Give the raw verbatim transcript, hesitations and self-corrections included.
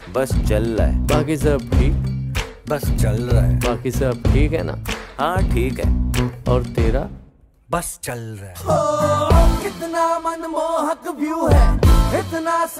बस चल रहा है। बाकी सब ठीक? बस चल रहा है। बाकी सब ठीक है ना? हाँ ठीक है। और तेरा? बस चल रहा है। ओ, कितना मनमोहक व्यू है, इतना